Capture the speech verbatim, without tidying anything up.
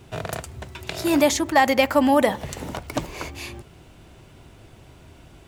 Hier in der Schublade der Kommode.